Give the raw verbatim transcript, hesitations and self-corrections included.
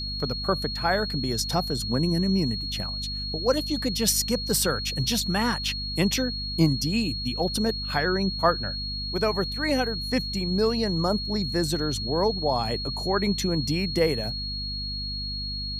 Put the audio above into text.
For the perfect hire can be as tough as winning an immunity challenge. But what if you could just skip the search and just match? Enter Indeed, the ultimate hiring partner. With over three hundred fifty million monthly visitors worldwide, according to Indeed data,